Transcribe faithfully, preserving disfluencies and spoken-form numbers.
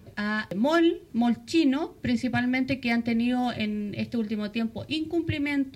a mall, mall chino, principalmente, que han tenido en este último tiempo incumplimiento